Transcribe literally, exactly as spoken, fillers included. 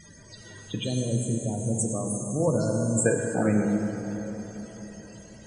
to generate feedback that's above water means that, I mean,